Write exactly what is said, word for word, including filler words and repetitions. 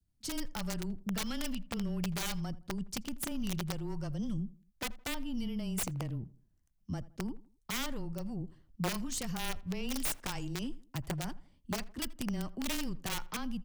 ಚೆಲ್ ಅವರು ಗಮನವಿಟ್ಟು ನೋಡಿದ ಮತ್ತು ಚಿಕಿತ್ಸೆ ನೀಡಿದ ರೋಗವನ್ನು ತಪ್ಪಾಗಿ ನಿರ್ಣಯಿಸಿದ್ದರು ಮತ್ತು ಆ ರೋಗವು ಬಹುಶಃ ವೇಯ್ನ್ಸ್ ಕಾಯಿಲೆ ಅಥವಾ ಯಕೃತ್ತಿನ ಉರಿಯೂತ ಆಗಿತ್ತು.